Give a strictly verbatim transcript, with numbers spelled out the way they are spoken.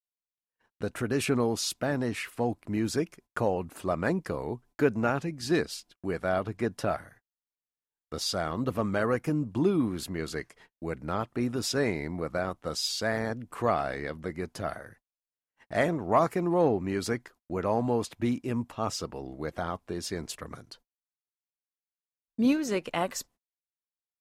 The traditional Spanish folk music, called flamenco, could not exist without a guitar. The sound of American blues music would not be the same without the sad cry of the guitar. And rock and roll music would almost be impossible without this instrument. Music experts